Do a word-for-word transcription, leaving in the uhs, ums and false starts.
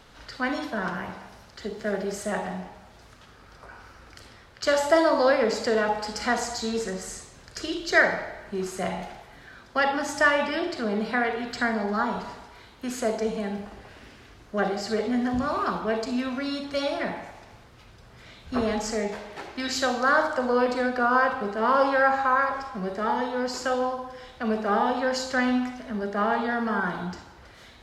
twenty-five to thirty-seven. Just then a lawyer stood up to test Jesus. "Teacher," he said, "what must I do to inherit eternal life?" He said to him, "What is written in the law? What do you read there?" He answered, "You shall love the Lord your God with all your heart and with all your soul and with all your strength and with all your mind,